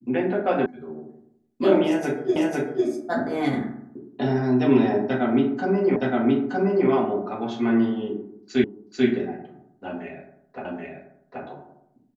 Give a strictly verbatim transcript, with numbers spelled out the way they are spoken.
レンタカーでけど、まあ、宮崎、宮崎。ですかね。うん、でもね、だからみっかめには、だからみっかめにはもう鹿児島についついてないとダメ、ダメだと。